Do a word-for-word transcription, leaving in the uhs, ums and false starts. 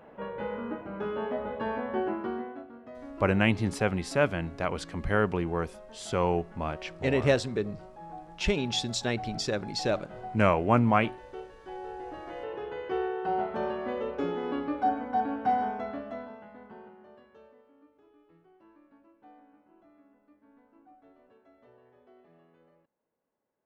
But in nineteen seventy-seven, that was comparably worth so much more. And it hasn't been changed since nineteen seventy-seven. No, one might.